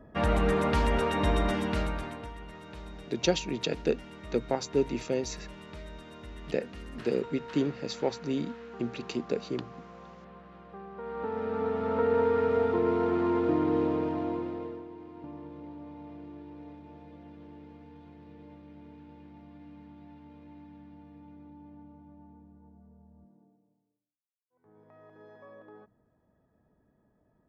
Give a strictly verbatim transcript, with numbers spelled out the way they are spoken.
The judge rejected the pastor's defense that the victim has falsely implicated him.